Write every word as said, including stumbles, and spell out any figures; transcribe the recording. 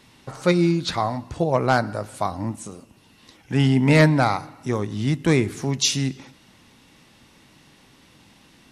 非常破烂的房子，里面呢有一对夫妻，